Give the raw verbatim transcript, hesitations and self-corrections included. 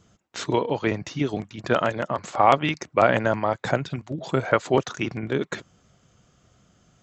Zur Orientierung diente eine am Fahrweg bei einer markanten Buche hervortretende Quelle.